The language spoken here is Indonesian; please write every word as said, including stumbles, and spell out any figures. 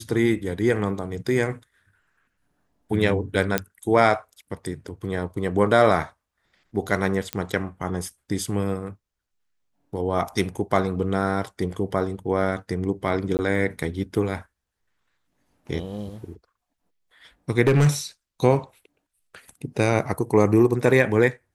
industri. Jadi yang nonton itu yang punya dana kuat seperti itu, punya punya modal lah. Bukan hanya semacam fanatisme bahwa timku paling benar, timku paling kuat, tim lu paling jelek, kayak gitulah. Hmm. Gitu. Oke deh Mas, kok kita aku keluar dulu bentar ya, boleh?